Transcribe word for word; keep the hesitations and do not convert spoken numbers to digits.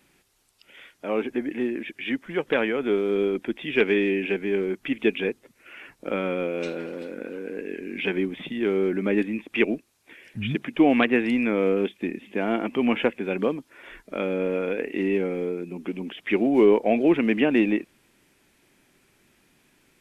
Alors j'ai eu plusieurs périodes. Euh, petit, j'avais j'avais euh, Pif Gadget. Euh, j'avais aussi euh, le magazine Spirou. Mmh. J'étais plutôt en magazine. Euh, c'était c'était un, un peu moins cher que les albums. Euh, et euh, donc donc Spirou. Euh, en gros, j'aimais bien les, les